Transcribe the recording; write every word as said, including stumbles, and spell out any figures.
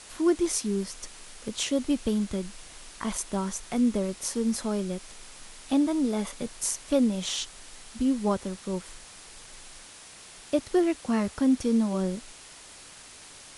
Food is used, it should be painted, as dust and dirt soon soil it, and unless it's finished, be waterproof. It will require continual